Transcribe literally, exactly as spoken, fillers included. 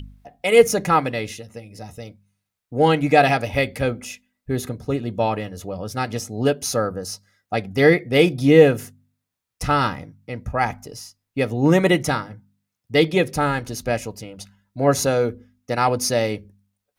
And it's a combination of things, I think. One, you got to have a head coach who is completely bought in as well. It's not just lip service. Like they they give time in practice. You have limited time. They give time to special teams more so than I would say